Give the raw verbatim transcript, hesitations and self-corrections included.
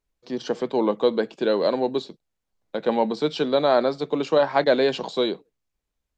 كتير شافته واللايكات بقت كتير قوي، انا ببسط. لكن ما ببسطش اللي انا انزل كل شويه حاجه ليا شخصيه.